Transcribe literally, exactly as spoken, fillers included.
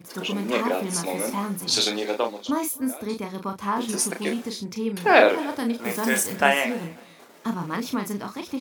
Dokumentarfilmer fürs Fernsehen. Meistens dreht er Reportagen zu politischen Themen, da wird er nicht besonders interessieren. Aber manchmal sind auch rechtlich